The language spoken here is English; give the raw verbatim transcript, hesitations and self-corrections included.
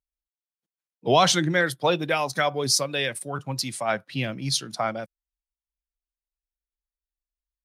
The Washington Commanders play the Dallas Cowboys Sunday at four twenty-five p.m. Eastern time at